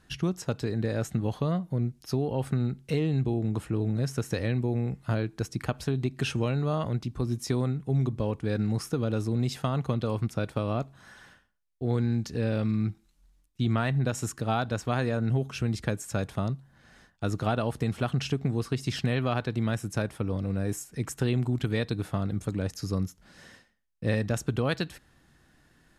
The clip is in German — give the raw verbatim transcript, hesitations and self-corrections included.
Sturz hatte in der ersten Woche und so auf den Ellenbogen geflogen ist, dass der Ellenbogen halt, dass die Kapsel dick geschwollen war und die Position umgebaut werden musste, weil er so nicht fahren konnte auf dem Zeitfahrrad. Und ähm, die meinten, dass es gerade, das war ja ein Hochgeschwindigkeitszeitfahren, also gerade auf den flachen Stücken, wo es richtig schnell war, hat er die meiste Zeit verloren und er ist extrem gute Werte gefahren im Vergleich zu sonst. Äh, das bedeutet